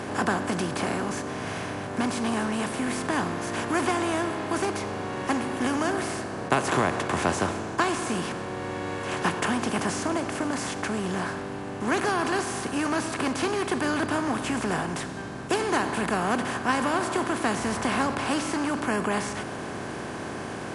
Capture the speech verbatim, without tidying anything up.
about the details, mentioning only a few spells. Revelio, was it? And Lumos? That's correct, Professor. I see. Like trying to get a sonnet from a Streeler. Regardless, you must continue to build upon what you've learned. In that regard, I've asked your professors to help hasten your progress